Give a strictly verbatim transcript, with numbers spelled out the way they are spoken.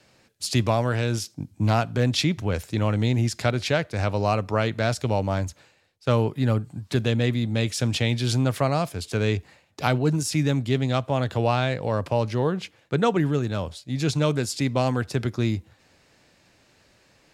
Steve Ballmer has not been cheap with, you know what I mean? He's cut a check to have a lot of bright basketball minds. So, you know, did they maybe make some changes in the front office? Do they, I wouldn't see them giving up on a Kawhi or a Paul George, but nobody really knows. You just know that Steve Ballmer typically